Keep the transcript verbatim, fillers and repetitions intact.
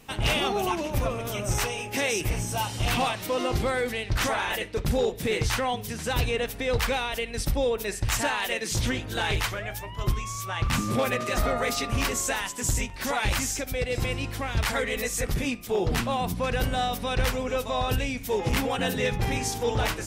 Hey, heart full of burden, cried at the pulpit. Strong desire to feel God in His fullness. Tired of the street life, running from police lights. Point of desperation, he decides to seek Christ. He's committed many crimes, hurt innocent people. All for the love of the root of all evil. He wanna live peaceful like the